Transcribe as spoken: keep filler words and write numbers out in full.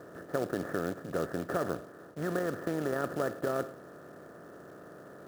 health insurance doesn't cover. You may have seen the Aflac duck